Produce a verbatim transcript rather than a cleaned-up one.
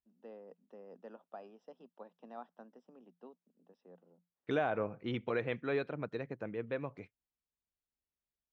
de, de, de los países y pues tiene bastante similitud. Es decir, Claro, y por ejemplo hay otras materias que también vemos que